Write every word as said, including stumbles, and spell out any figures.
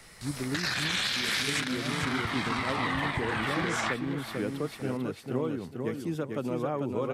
You believe me? Я тот строю, який запанував у